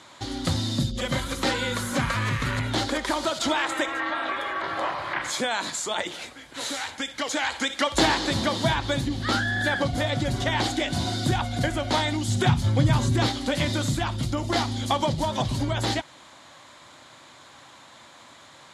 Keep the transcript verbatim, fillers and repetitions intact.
You better stay inside. Here comes the drastic. Yeah, it's like tactic of tactic of tactic of rapping. You now prepare your casket. Death is a final step when y'all step to intercept the rap of a brother who has.